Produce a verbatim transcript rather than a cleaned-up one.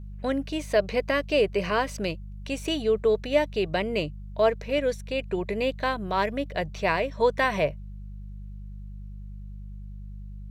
उनकी सभ्यता के इतिहास में, किसी यूटोपिया के बनने, और फिर उसके टूटने का मार्मिक अध्याय होता है।